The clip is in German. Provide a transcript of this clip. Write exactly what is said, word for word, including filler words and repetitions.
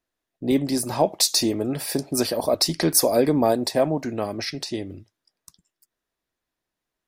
Neben diesen Hauptthemen finden sich auch Artikel zu allgemeinen thermodynamischen Themen.